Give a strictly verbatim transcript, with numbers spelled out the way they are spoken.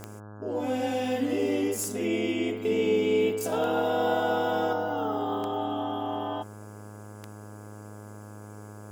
When it's sleepy time.